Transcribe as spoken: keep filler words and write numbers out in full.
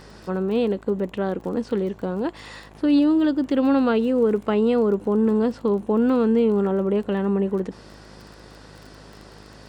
திருமணமே எனக்கு பெட்டராக இருக்கும்னு சொல்லியிருக்காங்க. ஸோ இவங்களுக்கு திருமணமாகி ஒரு பையன் ஒரு பொண்ணுங்க. ஸோ பொண்ணு வந்து இவங்க நல்லபடியாக கல்யாணம் பண்ணி கொடுத்து